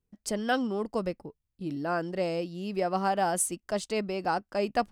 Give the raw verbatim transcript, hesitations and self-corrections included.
ಚೆನ್ನಾಗ್ ನೋಡ್ಕೋಬೇಕು, ಇಲ್ಲಾಂದ್ರೆ ಈ ವ್ಯವಹಾರ ಸಿಕ್ಕಷ್ಟೇ ಬೇಗ ಕೈ ತಪ್